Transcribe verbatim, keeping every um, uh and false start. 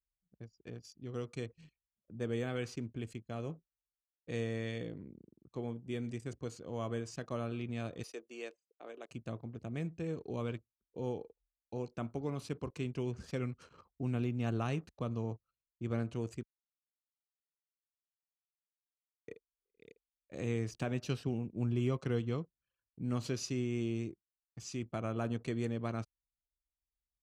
Es, es- yo creo que deberían haber simplificado, eh, como bien dices, pues, o haber sacado la línea ese diez, haberla quitado completamente, o haber, o, o tampoco no sé por qué introdujeron una línea light cuando iban a introducir. Eh, están hechos un, un lío, creo yo. No sé si, si para el año que viene van a